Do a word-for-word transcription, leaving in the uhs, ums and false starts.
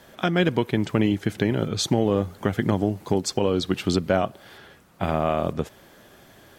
I made a book in twenty fifteen, a smaller graphic novel called Swallows, which was about uh, the